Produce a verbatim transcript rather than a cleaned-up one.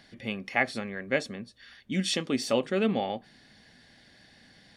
paying taxes on your investments, you'd simply sell through them all